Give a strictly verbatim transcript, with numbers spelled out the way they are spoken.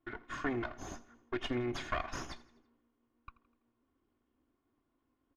Freeness, which means frost.